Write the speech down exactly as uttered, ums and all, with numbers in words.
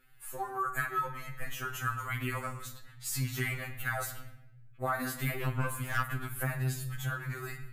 Former M L B pitcher turned radio host C J Nitkowski. Why does Daniel Murphy have to defend his paternity leave?